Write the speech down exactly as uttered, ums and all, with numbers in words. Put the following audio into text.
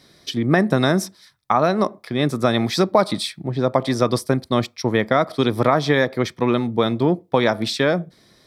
czyli maintenance, ale no, klient za nie musi zapłacić. Musi zapłacić za dostępność człowieka, który w razie jakiegoś problemu, błędu pojawi się